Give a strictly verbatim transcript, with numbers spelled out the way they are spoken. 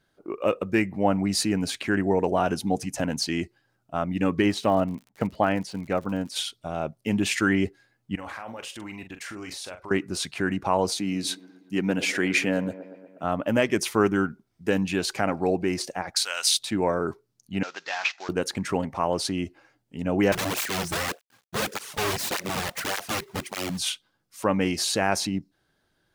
a, a big one we see in the security world a lot is multi-tenancy. Um, you know, based on compliance and governance, uh, industry, you know, how much do we need to truly separate the security policies, the administration, um, and that gets further than just kind of role-based access to our, you know, the dashboard that's controlling policy. You know, we have industries that like to fully segment traffic, which means from a SASE